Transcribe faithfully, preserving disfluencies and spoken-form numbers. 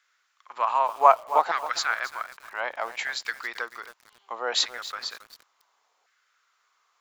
about how what what kind of person I am, right? I would choose the greater good over a single person.